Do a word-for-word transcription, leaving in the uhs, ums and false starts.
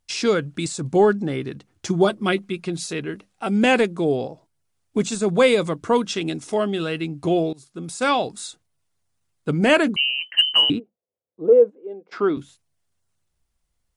should be subordinated to what might be considered a meta-goal, which is a way of approaching and formulating goals themselves. The meta-goals live in truth.